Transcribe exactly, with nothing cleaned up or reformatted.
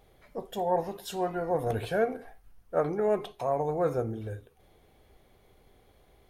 Ad tuɣaleḍ ad tettwaliḍ aberkan, rnu ad d-teqqareḍ wa d amellal.